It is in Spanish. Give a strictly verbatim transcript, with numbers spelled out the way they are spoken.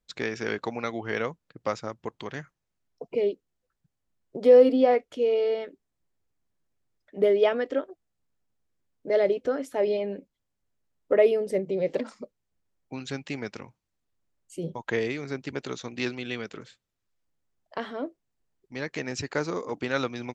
Es que se ve como un agujero que pasa por tu oreja. Ok, yo diría que de diámetro del arito está bien por ahí un centímetro. Un centímetro. Sí. Ok, un centímetro son diez milímetros. Ajá. Mira que en ese caso opina lo mismo